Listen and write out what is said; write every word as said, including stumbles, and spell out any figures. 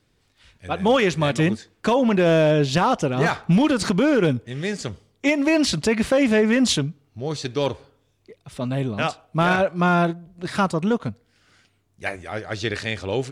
En, Wat mooi is, Martin, komende zaterdag ja. moet het gebeuren. In Winsum. In Winsum, tegen V V Winsum. Mooiste dorp. Van Nederland. Ja. Maar, ja. maar gaat dat lukken? Ja, als je er geen geloof